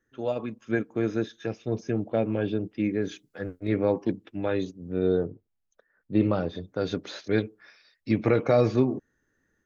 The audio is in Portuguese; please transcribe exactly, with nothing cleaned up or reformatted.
o hábito de ver coisas que já são assim um bocado mais antigas, a nível tipo mais de, de imagem, estás a perceber? E por acaso